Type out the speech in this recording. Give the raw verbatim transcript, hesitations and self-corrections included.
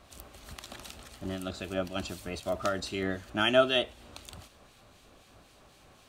And then it looks like we have a bunch of baseball cards here. Now I know that